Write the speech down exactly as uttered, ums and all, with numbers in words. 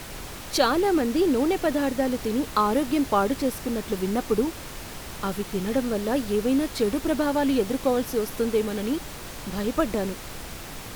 చాలా మంది నూనె పదార్థాలు తిని ఆరోగ్యం పాడు చేసుకున్నట్లు విన్నప్పుడు, అవి తినడం వల్ల ఏవైనా చెడు ప్రభావాలు ఎదుర్కోవలసి వస్తుందేమోనని భయపడ్డాను.